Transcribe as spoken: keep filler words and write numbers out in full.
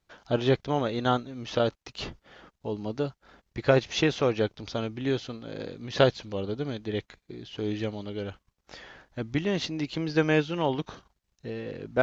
Arayacaktım ama inan müsaitlik olmadı. Birkaç bir şey soracaktım sana. Biliyorsun, e, müsaitsin bu arada değil mi? Direkt e, söyleyeceğim ona göre. Ya biliyorsun, şimdi ikimiz de mezun olduk. E, ben